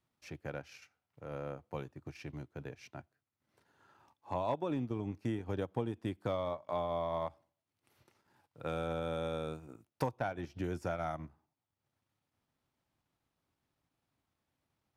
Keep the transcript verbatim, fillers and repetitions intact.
sikeres politikusi működésnek. Ha abból indulunk ki, hogy a politika a ö, totális győzelem